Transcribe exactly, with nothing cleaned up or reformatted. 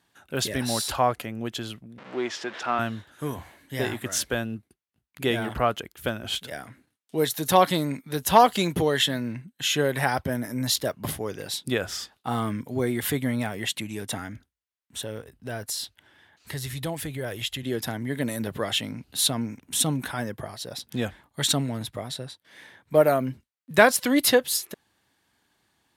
There's yes. to be more talking, which is wasted time Ooh, yeah, that you could right. spend getting yeah. your project finished. Yeah. Which the talking the talking portion should happen in the step before this. Yes. Um, where you're figuring out your studio time. So that's because if you don't figure out your studio time, you're going to end up rushing some some kind of process. Yeah. Or someone's process. But um, that's three tips.